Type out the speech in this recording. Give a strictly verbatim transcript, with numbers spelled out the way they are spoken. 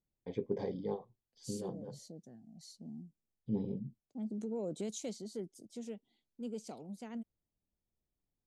还是不太一样，是这样的，是的，是，嗯，但是不过我觉得确实是，就是那个小龙虾。